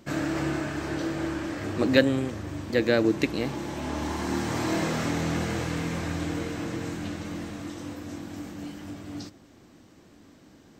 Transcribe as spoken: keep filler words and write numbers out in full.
Megan jaga butiknya.